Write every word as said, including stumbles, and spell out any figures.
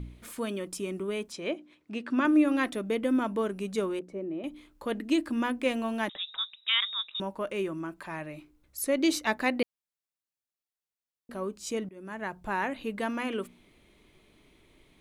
Fwenyo tiend weche, gik mamiyo ng'ato bedo mabor gi jowetene, kod gik ma geng'o ng'ato moko e yo makare. Swedish Academy auchiel dwe mar apar higa ma eluf